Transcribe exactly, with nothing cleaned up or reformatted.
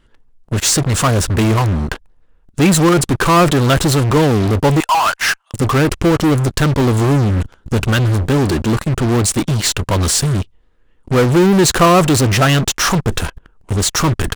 which signifieth beyond. These words be carved in letters of gold above the arch of the great portal of the temple of Rune that men have builded, looking towards the east upon the sea, where Rune is carved as a giant trumpeter with his trumpet